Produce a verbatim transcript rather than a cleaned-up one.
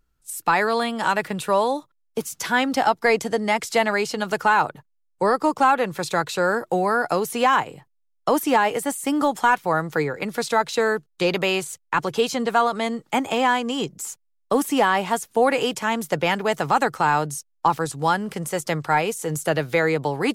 Spiraling out of control? It's time to upgrade to the next generation of the cloud. Oracle Cloud Infrastructure, or O C I. O C I is a single platform for your infrastructure, database, application development, and A I needs. O C I has four to eight times the bandwidth of other clouds, offers one consistent price instead of variable